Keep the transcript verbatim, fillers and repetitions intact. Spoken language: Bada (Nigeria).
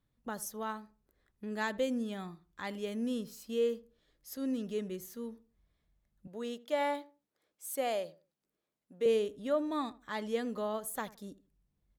Kpasua ngabé nyian alieni fie su ningembesu buike se be yoman aliengo saki